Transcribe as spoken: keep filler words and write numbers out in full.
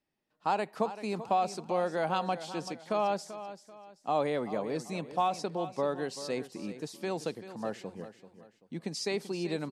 How to cook the Impossible Burger, how much does it cost? Oh, here we go. Is the Impossible Burger safe to eat? This feels like a commercial here. You can safely eat an